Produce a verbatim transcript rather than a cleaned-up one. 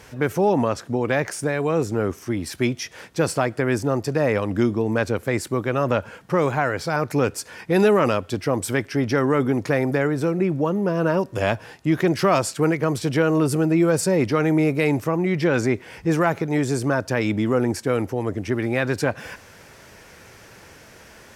Before Musk bought X, there was no free speech, just like there is none today on Google, Meta, Facebook and other pro-Harris outlets. In the run-up to Trump's victory, Joe Rogan claimed there is only one man out there you can trust when it comes to journalism in the U S A. Joining me again from New Jersey is Racket News' Matt Taibbi, Rolling Stone former contributing editor.